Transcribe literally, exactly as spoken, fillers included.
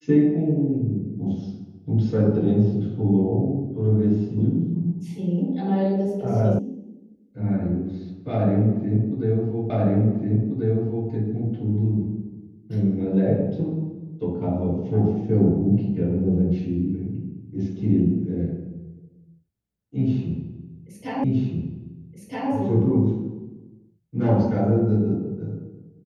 Comecei com os- um psitrance, tipo, longo, progressivo. Sim, a maioria das pessoas. Ah, aí eu parei um tempo, daí eu vou, parei um tempo, daí eu voltei com tudo com electro. Tocava For Felhook, que era um das antigas aí. Esse querido, é, enfim, Ska? enfim. Foi Skasa? pro. Não, os caras é da, da, da-